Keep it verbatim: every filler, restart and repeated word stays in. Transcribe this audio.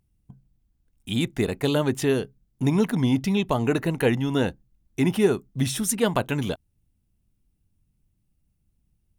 ഈ തിരക്കെല്ലാം വെച്ച് നിങ്ങൾക്ക് മീറ്റിംഗിൽ പങ്കെടുക്കാൻ കഴിഞ്ഞൂന്ന് എനിക്ക് വിശ്വസിക്കാൻ പറ്റണില്ല!